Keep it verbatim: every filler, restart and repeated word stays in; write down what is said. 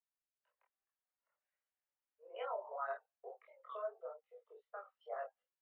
Néanmoins, aucune trace d'un culte spartiate